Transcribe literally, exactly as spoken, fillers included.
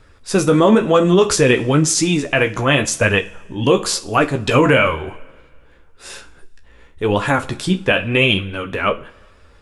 says the moment one looks at it, one sees at a glance that it looks like a dodo. It will have to keep that name, no doubt.